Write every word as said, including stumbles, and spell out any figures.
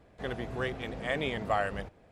Going to be great in any environment.